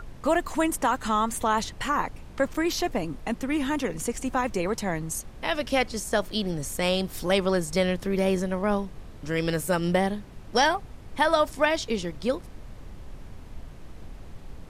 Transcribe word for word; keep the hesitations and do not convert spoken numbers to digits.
Go to quince.com slash pack for free shipping and three sixty-five day returns. Ever catch yourself eating the same flavorless dinner three days in a row? Dreaming of something better? Well, HelloFresh is your guilt